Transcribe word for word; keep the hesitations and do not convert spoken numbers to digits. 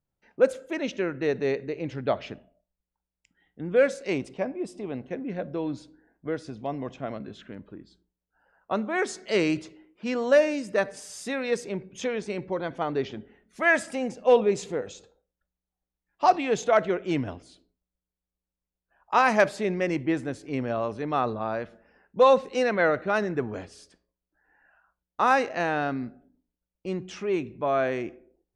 Let's finish the, the, the, the introduction. In verse eight, can we, Stephen, can we have those verses one more time on the screen, please? On verse eight, he lays that serious, seriously important foundation. First things always first. How do you start your emails? I have seen many business emails in my life, both in America and in the West. I am intrigued by